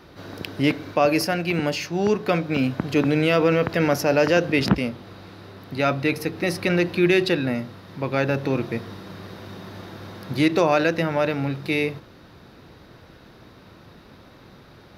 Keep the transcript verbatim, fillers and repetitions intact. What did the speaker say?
ये पाकिस्तान की मशहूर कंपनी जो दुनिया भर में अपने मसाला जात बेचते हैं। ये आप देख सकते हैं इसके अंदर कीड़े चल रहे हैं बाकायदा तौर पे। ये तो हालत है हमारे मुल्क के